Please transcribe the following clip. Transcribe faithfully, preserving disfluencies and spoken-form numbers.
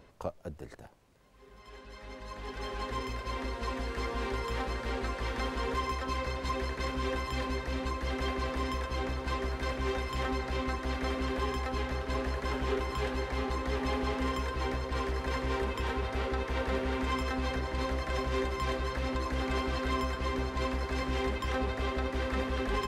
الدلتا.